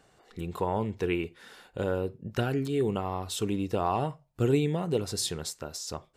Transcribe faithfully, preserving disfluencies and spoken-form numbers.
gli incontri, eh, dargli una solidità prima della sessione stessa.